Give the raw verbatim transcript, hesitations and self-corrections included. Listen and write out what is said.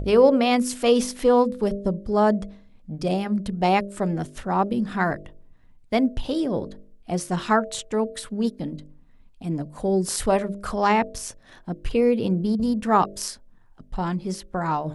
The old man's face filled with the blood dammed back from the throbbing heart, then paled as the heart strokes weakened, and the cold sweat of collapse appeared in beady drops upon his brow.